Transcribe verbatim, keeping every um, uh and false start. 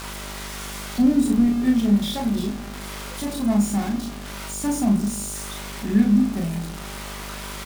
onze rue Eugène Charlier, quatre-vingt-cinq, cinq cent dix, Le Bouter.